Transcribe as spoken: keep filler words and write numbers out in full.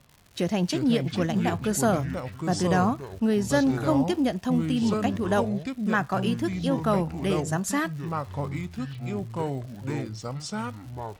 trở thành trách nhiệm của lãnh đạo cơ sở, và từ đó người dân không tiếp nhận thông tin một cách thụ động mà có ý thức yêu cầu để giám sát.